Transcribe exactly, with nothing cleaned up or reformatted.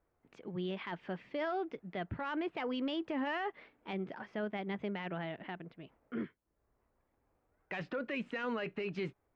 we have fulfilled the promise that we made to her, and so that nothing bad will ha- happen to me. Gosh, don't they sound like they just